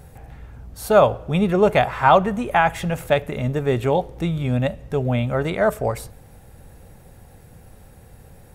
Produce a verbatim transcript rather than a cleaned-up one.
So we need to look at how did the action affect the individual, the unit, the wing, or the Air Force.